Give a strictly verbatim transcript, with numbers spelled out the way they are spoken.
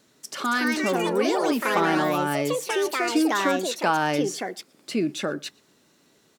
Time, Time to, to really finalize, finalize two church, two church guys, two church, two church